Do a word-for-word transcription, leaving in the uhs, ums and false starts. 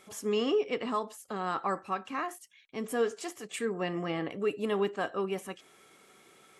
helps me, it helps uh, our podcast. And so it's just a true win-win. We, you know, with the, oh yes, I can